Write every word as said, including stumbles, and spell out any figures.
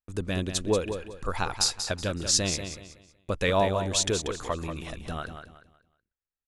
The bandits would, perhaps, have done the same, but they all understood what Carlini had done.